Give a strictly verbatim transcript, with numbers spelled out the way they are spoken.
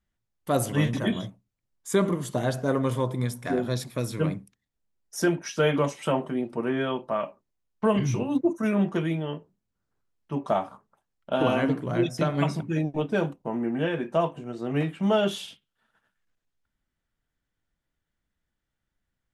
Fazes Diz, bem diz. também. Sempre gostaste de dar umas voltinhas de carro, acho que fazes Sempre, bem. sempre gostei, gosto de puxar um bocadinho por ele, pá. Prontos, usufruir um bocadinho do carro. Ah, Claro, e claro, assim passo um também. bocadinho do meu tempo com a minha mulher e tal, com os meus amigos, mas